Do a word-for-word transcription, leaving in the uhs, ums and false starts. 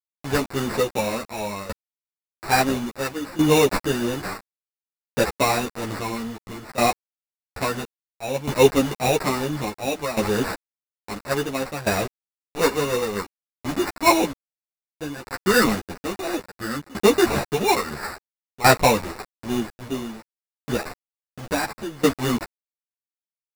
went through so far are having every single experience that's by Amazon, GameStop, Target, all of them open all times on all browsers, on every device I have. Wait, wait, wait, wait, wait. You just called an experience. Those are experiences. Those are stores. My apologies. The, the, yeah. That's the group